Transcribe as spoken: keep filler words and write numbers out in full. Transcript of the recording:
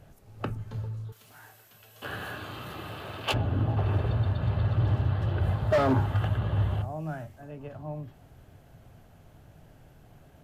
Um, all night. I didn't get home